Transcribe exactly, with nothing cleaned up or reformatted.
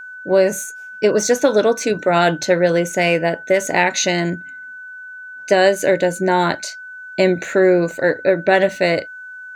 was, it was just a little too broad to really say that this action does or does not improve or, or benefit